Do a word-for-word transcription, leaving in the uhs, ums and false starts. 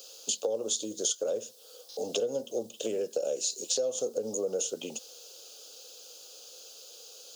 munisipale bestuurder skryf om dringend optrede te eis. Excelsior inwoners verdien